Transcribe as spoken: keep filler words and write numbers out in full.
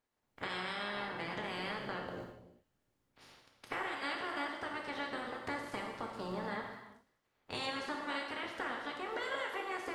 Ah, beleza. Cara, na verdade eu tava aqui jogando no P C um pouquinho, né? E você não vai acreditar, eu joguei bem levinho assim